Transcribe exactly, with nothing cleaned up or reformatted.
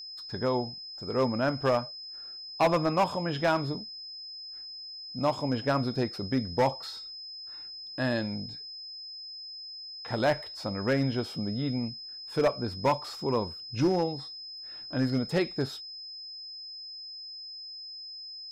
to go to the Roman emperor. Other than Nachum Ish Gamzu. Nachum Ish Gamzu takes a big box and collects and arranges from the Yidden, fill up this box full of jewels, and he's going to take this